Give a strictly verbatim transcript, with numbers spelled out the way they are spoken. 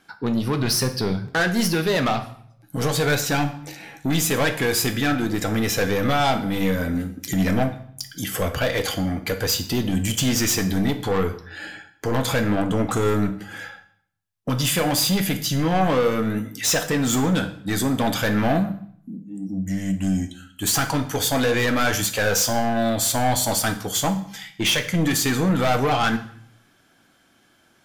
au niveau de cet indice de V M A. Bonjour Sébastien. Oui, c'est vrai que c'est bien de déterminer sa V M A, mais euh, évidemment, il faut après être en capacité de, d'utiliser cette donnée pour, pour l'entraînement. Donc, euh, on différencie effectivement euh, certaines zones, des zones d'entraînement, du, du, de cinquante pour cent de la V M A jusqu'à cent, cent, cent cinq pour cent, et chacune de ces zones va avoir un